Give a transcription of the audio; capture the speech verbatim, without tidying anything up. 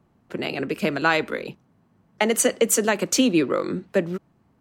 and it became a library. And it's a, it's a, like a T V room, but